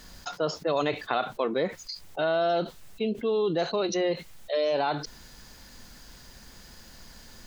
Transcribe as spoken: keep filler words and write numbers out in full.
আস্তে আস্তে অনেক খারাপ করবে। কিন্তু দেখো যে রাত